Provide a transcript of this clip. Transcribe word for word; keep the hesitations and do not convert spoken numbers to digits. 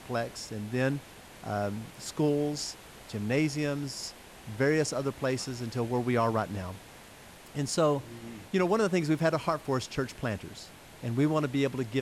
complex, and then um, schools, gymnasiums, various other places until where we are right now. And so, you know, one of the things we've had a heart for is church planters, and we want to be able to give